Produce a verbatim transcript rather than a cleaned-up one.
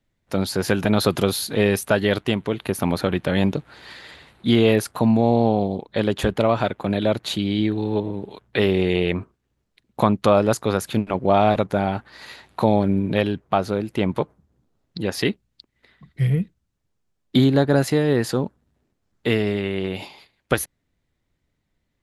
Entonces el de nosotros es taller tiempo, el que estamos ahorita viendo. Y es como el hecho de trabajar con el archivo, eh, con todas las cosas que uno guarda, con el paso del tiempo y así. Ok. Y la gracia de eso, eh, pues